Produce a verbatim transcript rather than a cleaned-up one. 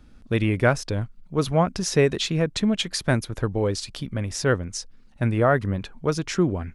Lady Augusta was wont to say that she had too much expense with her boys to keep many servants, and the argument was a true one.